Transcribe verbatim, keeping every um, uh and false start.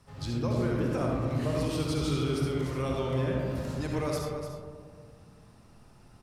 Dzień dobry, witam. Bardzo się cieszę, że jestem w Radomie. Nie po raz